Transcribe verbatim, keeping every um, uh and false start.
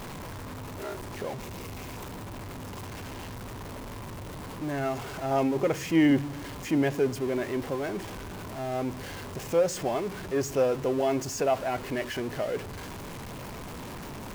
Cool. Now, um, we've got a few, few methods we're going to implement. Um, the first one is the, the one to set up our connection code.